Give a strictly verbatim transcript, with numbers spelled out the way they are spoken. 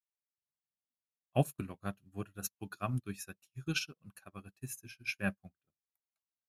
Aufgelockert wurde das Programm durch satirische und kabarettistische Schwerpunkte.